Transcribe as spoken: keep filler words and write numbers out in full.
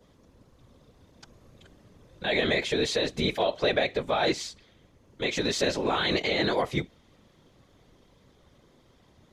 Now I'm going to make sure this says default playback device. Make sure this says line in, or if you